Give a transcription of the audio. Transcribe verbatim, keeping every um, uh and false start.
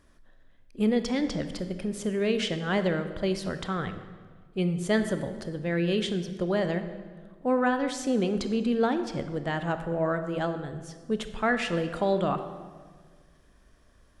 inattentive to the consideration either of place or time, insensible to the variations of the weather, or rather seeming to be delighted with that uproar of the elements which partially called off